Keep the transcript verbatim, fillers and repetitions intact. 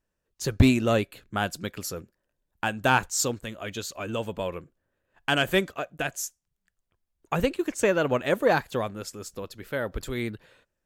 to be like Mads Mikkelsen. And that's something I just, I love about him. And I think that's, I think you could say that about every actor on this list, though, to be fair, between